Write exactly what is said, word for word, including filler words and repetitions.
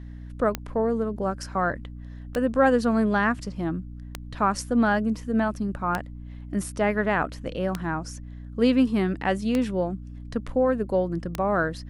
broke poor little Gluck's heart, but the brothers only laughed at him, tossed the mug into the melting pot, and staggered out to the alehouse, leaving him, as usual, to pour the gold into bars,